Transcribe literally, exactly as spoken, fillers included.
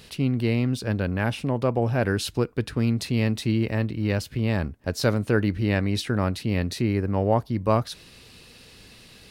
fifteen games and a national doubleheader split between T N T and E S P N. At seven thirty p.m. Eastern on T N T, the Milwaukee Bucks